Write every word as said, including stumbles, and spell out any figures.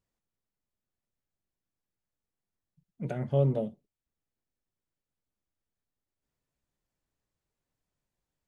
然后呢？